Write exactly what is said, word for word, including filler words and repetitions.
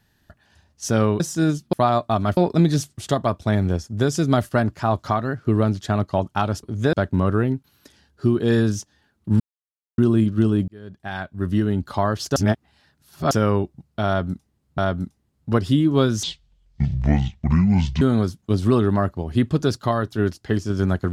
So this is uh, my. Let me just start by playing this. This is my friend Kyle Cotter, who runs a channel called Out of Spec Motoring, who is really, really good at reviewing car stuff. So, um, um, what he was, was what he was doing was was really remarkable. He put this car through its paces in like a